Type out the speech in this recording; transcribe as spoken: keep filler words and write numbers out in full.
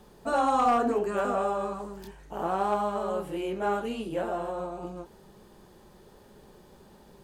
Bonne garde, Ave Maria.